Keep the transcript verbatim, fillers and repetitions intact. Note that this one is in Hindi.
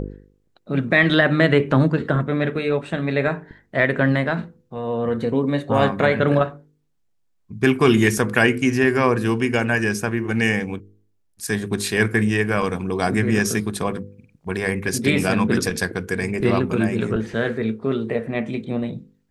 पेंड लैब में देखता हूँ कि कहाँ पे मेरे को ये ऑप्शन मिलेगा ऐड करने का। और जरूर मैं इसको हाँ आज ट्राई मैं करूंगा। बिल्कुल ये सब ट्राई कीजिएगा, और जो भी गाना जैसा भी बने मुझसे कुछ शेयर करिएगा, और हम लोग आगे भी ऐसे बिल्कुल। कुछ और बढ़िया जी इंटरेस्टिंग सर गानों पे बिल्कुल। चर्चा करते रहेंगे जो आप बिल्कुल बनाएंगे। बिल्कुल सर बिल्कुल डेफिनेटली, क्यों नहीं।